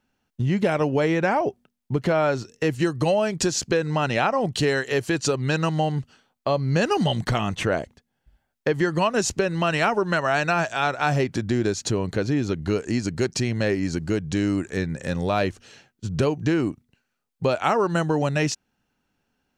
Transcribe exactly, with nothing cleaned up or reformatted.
you got to weigh it out. Because if you're going to spend money, I don't care if it's a minimum a minimum contract. If you're going to spend money, I remember, and I I, I hate to do this to him because he's a good he's a good teammate, he's a good dude in in life, he's a dope dude. But I remember when they